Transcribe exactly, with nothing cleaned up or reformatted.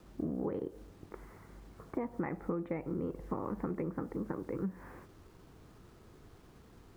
Wait, that's my project mate for something something something.